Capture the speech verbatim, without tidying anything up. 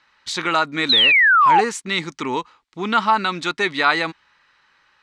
ವರ್ಷಗಳಾದ್ಮೇಲೆ ಹಳೆ ಸ್ನೇಹಿತರು ಪುನಃ ನಮ್ ಜೊತೆ ವ್ಯಾಯಾಮ